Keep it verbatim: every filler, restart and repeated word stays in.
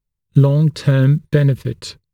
long-term benefit.